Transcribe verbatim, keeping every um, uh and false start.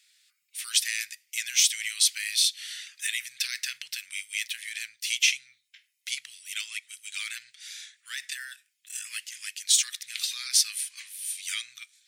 firsthand in their studio space. And even Ty Templeton, we, we interviewed him teaching people, you know, like we, we got him right there, like like instructing a class of, of young